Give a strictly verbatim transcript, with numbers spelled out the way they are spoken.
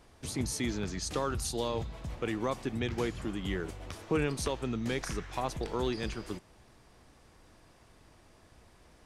season as he started slow, but erupted midway through the year, putting himself in the mix as a possible early entrant for the